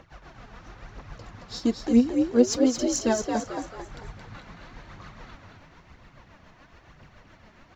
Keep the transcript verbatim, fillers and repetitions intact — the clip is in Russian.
Хиты восьмидесятых.